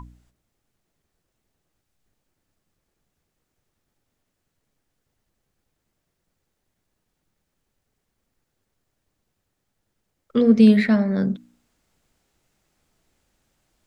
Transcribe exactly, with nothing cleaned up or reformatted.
陆地上的